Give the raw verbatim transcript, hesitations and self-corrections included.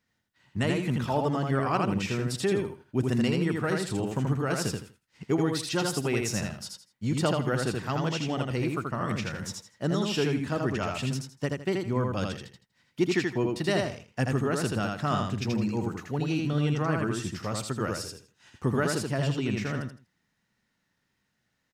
Now you can call them on your auto insurance too with the Name Your Price tool from Progressive. It works just the way it sounds. You tell Progressive how much you want to pay for car insurance, and they'll show you coverage options that fit your budget. Get your quote today at Progressive dot com to join the over twenty-eight million drivers who trust Progressive. Progressive Casualty Insurance.